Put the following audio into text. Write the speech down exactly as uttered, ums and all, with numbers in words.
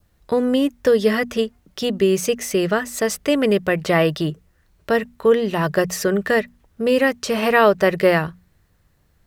उम्मीद तो यह थी कि बेसिक सेवा सस्ते में निपट जाएगी, पर कुल लागत सुनकर मेरा चेहरा उतर गया।